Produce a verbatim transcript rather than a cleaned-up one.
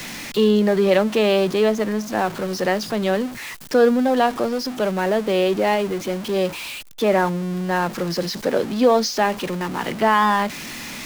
y nos dijeron que ella iba a ser nuestra profesora de español, todo el mundo hablaba cosas súper malas de ella y decían que, que era una profesora súper odiosa, que era una amargada,